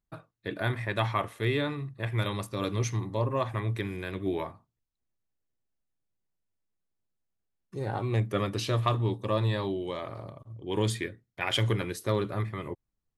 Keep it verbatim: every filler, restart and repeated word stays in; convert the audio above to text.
القمح ده حرفيا احنا لو ما استوردناش من بره احنا ممكن نجوع. يا عم انت ما انت شايف حرب اوكرانيا و... وروسيا عشان كنا بنستورد قمح من اوكرانيا.